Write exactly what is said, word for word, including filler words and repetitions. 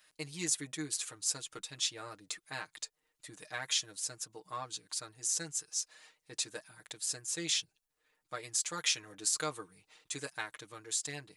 and he is reduced from such potentiality to act, to the action of sensible objects on his senses, to the act of sensation, by instruction or discovery, to the act of understanding,